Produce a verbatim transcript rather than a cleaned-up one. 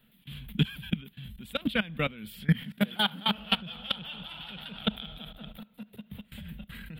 the, the Sunshine Brothers.